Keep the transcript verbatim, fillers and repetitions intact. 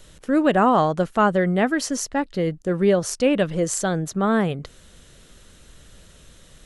Through it all, the father never suspected the real state of his son's mind.